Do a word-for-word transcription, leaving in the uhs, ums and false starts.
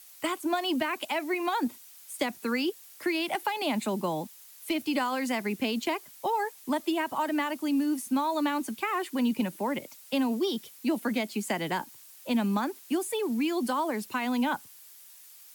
That's money back every month. Step three, create a financial goal. fifty dollars every paycheck, or let the app automatically move small amounts of cash when you can afford it. In a week, you'll forget you set it up. In a month, you'll see real dollars piling up.